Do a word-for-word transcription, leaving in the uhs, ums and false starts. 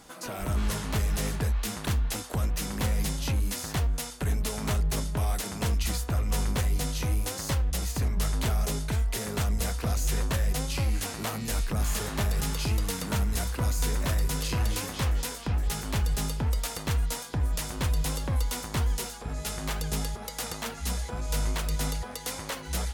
Saranno benedetti tutti quanti i miei cheese. Prendo un'altra bag, non ci stanno nei jeans. Mi sembra chiaro che la mia classe è G. La mia classe è G. La mia classe è G.